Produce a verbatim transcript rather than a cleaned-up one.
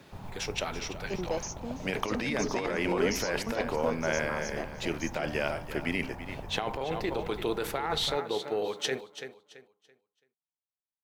che sociali sul territorio. Mercoledì ancora Imola in festa con eh, Giro d'Italia femminile. Siamo pronti dopo il Tour de France, dopo cento